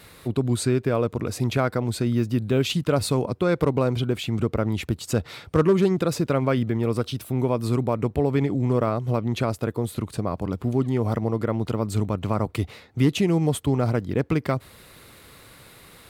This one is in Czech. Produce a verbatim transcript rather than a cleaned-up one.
Autobusy ty ale podle Sinčáka musí jezdit delší trasou a to je problém především v dopravní špičce. Prodloužení trasy tramvají by mělo začít fungovat zhruba do poloviny února. Hlavní část rekonstrukce má podle původního harmonogramu trvat zhruba dva roky. Většinu mostů nahradí replika.